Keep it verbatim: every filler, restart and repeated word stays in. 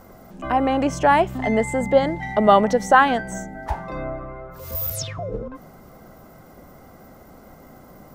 I'm Mandy Strife, and this has been A Moment of Science.